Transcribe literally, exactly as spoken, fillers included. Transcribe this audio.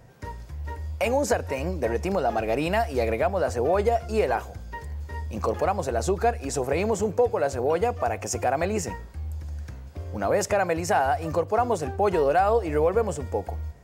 En un sartén derretimos la margarina y agregamos la cebolla y el ajo. Incorporamos el azúcar y sofreímos un poco la cebolla para que se caramelice. Una vez caramelizada, incorporamos el pollo dorado y revolvemos un poco.